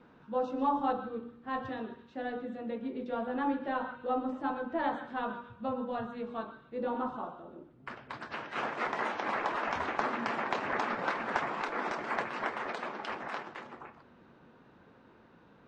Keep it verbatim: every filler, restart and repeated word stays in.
با شما خواهد بود، هرچند شرایط زندگی اجازه نمیده و مصممتر از قبل به مبارزه خود ادامه خواهد داد.